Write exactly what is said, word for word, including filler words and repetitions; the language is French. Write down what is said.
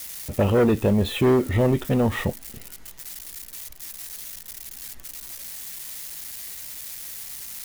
La parole est à Monsieur Jean-Luc Mélenchon.